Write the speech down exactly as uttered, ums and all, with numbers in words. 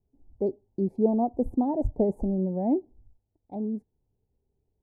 that if you're not the smartest person in the room and you've